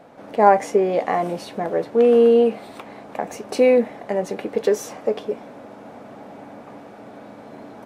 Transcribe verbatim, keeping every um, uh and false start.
Galaxy and New Super Mario Bros. Wii, Galaxy two, and then some cute pictures. They're cute.